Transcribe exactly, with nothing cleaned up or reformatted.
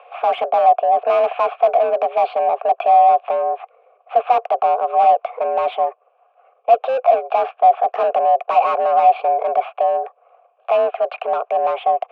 Sociability is manifested in the division of material things, susceptible of weight and measure. Acute is justice accompanied by admiration and esteem, things which cannot be measured.